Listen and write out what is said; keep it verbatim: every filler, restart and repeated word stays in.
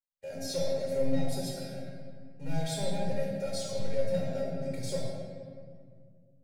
En saga från Moses värld. När sagan berättas kommer det att hända olika saker.